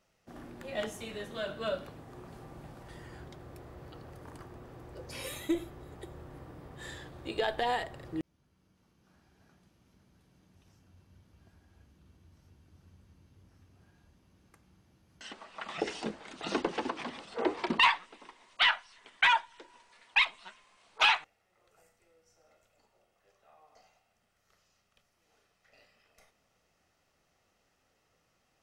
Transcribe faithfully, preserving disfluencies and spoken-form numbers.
You guys see this? Look, look. You got that?